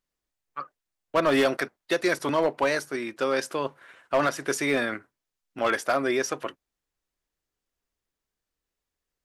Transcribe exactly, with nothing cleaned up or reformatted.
Bueno, y aunque ya tienes tu nuevo puesto y todo esto, aún así te siguen molestando y eso, porque